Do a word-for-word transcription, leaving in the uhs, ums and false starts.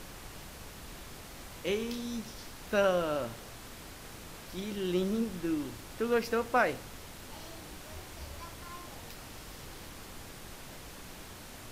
Eita! Que lindo! Tu gostou, pai?